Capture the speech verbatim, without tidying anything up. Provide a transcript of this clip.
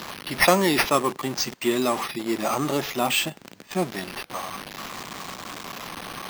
Die Zange ist aber prinzipiell auch für jede andere Flasche verwendbar.